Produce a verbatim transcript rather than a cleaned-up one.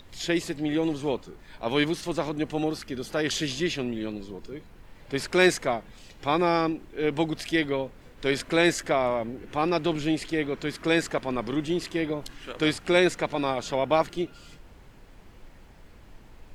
sześćset milionów złotych, a województwo zachodniopomorskie dostaje sześćdziesiąt milionów złotych. To jest klęska pana Boguckiego, to jest klęska pana Dobrzyńskiego, to jest klęska pana Brudzińskiego, to jest klęska pana Szałabawki.